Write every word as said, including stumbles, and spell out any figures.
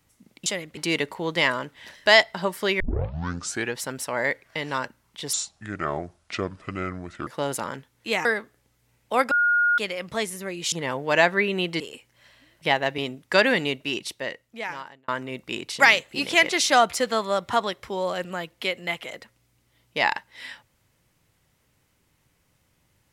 you shouldn't do to cool down. But hopefully you're wearing a suit of some sort and not just, you know, jumping in with your clothes on. Yeah. Or, or go get it in places where you should. You know, whatever you need to do. Yeah, that'd mean go to a nude beach, but yeah. not a non-nude beach. Right. You naked. Can't just show up to the, the public pool and, like, get naked. Yeah.